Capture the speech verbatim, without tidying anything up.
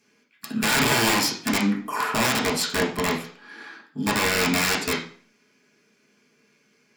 And that is an incredible scope of literary narrative.